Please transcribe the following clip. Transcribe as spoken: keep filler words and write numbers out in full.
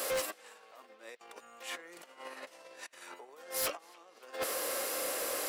a maple tree with all the